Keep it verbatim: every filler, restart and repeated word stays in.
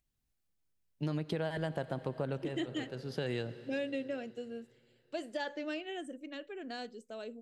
No me quiero adelantar tampoco a lo que de pronto te sucedió. No, no, no, entonces, pues ya te imaginarás el final, pero nada, yo estaba ahí